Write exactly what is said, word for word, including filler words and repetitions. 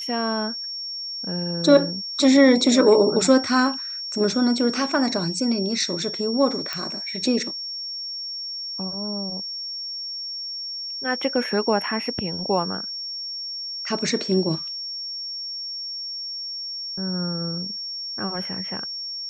下，就嗯，就是就是我我我说它怎么说呢？就是它放在掌心里，你手是可以握住它的，是这种。哦，那这个水果它是苹果吗？它不是苹果。嗯，让我想想，